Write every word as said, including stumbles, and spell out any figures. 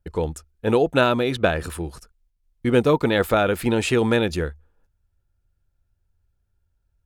komt en de opname is bijgevoegd. U bent ook een ervaren financieel manager.